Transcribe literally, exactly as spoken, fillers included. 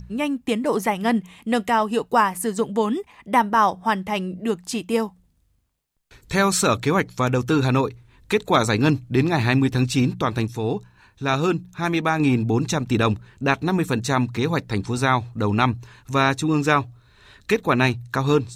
nhanh tiến độ giải ngân, nâng cao hiệu quả sử dụng vốn, đảm bảo hoàn thành được chỉ tiêu. Theo Sở Kế hoạch và Đầu tư Hà Nội, kết quả giải ngân đến ngày hai mươi tháng chín toàn thành phố là hơn hai mươi ba nghìn bốn trăm tỷ đồng, đạt năm mươi phần trăm kế hoạch thành phố giao đầu năm và trung ương giao. Kết quả này cao hơn